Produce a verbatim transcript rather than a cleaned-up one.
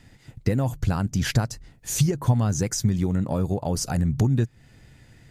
Dennoch plant die Stadt, vier Komma sechs Millionen Euro aus einem Bundes